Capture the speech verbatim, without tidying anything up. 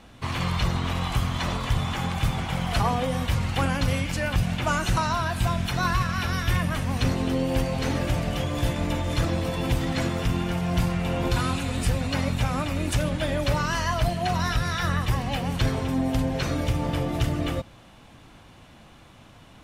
Call you when I need you, my heart's on fire. Come to me, come to me, wild and wild.